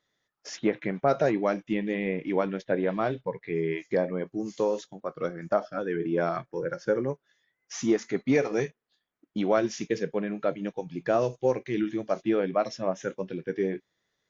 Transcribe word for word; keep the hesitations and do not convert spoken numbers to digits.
Si es que empata, igual tiene, igual no estaría mal porque queda nueve puntos con cuatro de desventaja, debería poder hacerlo. Si es que pierde, igual sí que se pone en un camino complicado porque el último partido del Barça va a ser contra el Atleti,